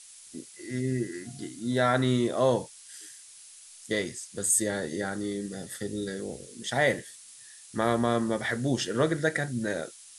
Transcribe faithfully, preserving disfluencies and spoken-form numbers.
آآ ج يعني آه، جايز، بس يع يعني ما في ال مش عارف، ما ما ما باحبوش، الراجل ده كان